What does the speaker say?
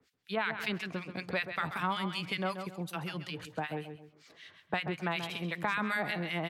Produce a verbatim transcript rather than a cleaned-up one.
Ja, ik vind het een, een kwetsbaar verhaal. In die zin ook, je komt wel heel dicht bij, bij dit meisje in de kamer. En, en